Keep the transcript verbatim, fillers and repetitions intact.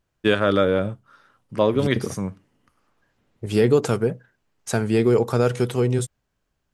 diye hala ya. Dalga mı Viego. geçiyorsun? Viego tabii. Sen Viego'yu o kadar kötü oynuyorsun.